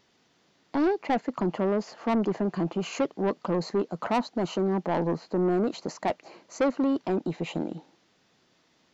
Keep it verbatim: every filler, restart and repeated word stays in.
Air traffic controllers from different countries should work closely across national borders to manage the skies safely and efficiently.